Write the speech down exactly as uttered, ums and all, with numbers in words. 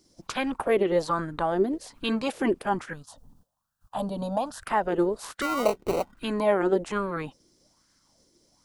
ten creditors on the diamonds in different countries, and an immense capital still left there in their other jewellery.